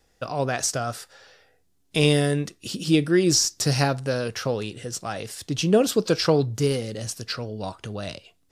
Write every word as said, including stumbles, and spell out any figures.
all that stuff. And he, he agrees to have the troll eat his life. Did you notice what the troll did as the troll walked away?